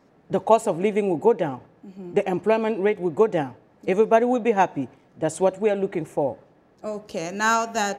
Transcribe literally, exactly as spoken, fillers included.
the cost of living will go down. Mm-hmm. The employment rate will go down. Everybody will be happy. That's what we are looking for. Okay, now that